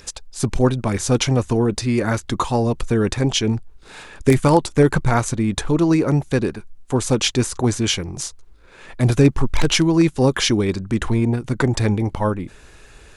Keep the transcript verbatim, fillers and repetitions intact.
supported by such an authority as to call up their attention, they felt their capacity totally unfitted for such disquisitions, and they perpetually fluctuated between the contending parties.